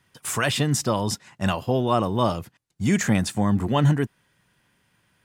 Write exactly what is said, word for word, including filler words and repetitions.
fresh installs, and a whole lot of love, you transformed one hundred